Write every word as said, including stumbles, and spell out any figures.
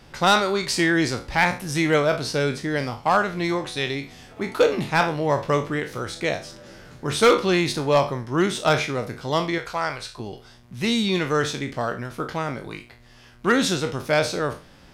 Climate Week series of Path to Zero episodes here in the heart of New York City. We couldn't have a more appropriate first guest. We're so pleased to welcome Bruce Usher of the Columbia Climate School, the university partner for Climate Week. Bruce is a professor of